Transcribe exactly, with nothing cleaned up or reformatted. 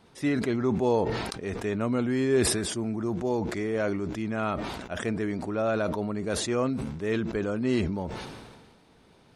Sí, el que el grupo este, No Me Olvides es un grupo que aglutina a gente vinculada a la comunicación del peronismo.